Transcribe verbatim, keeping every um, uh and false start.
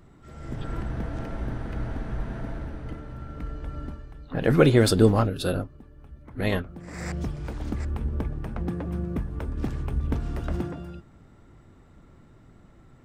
God, everybody here has a dual monitor setup. Man.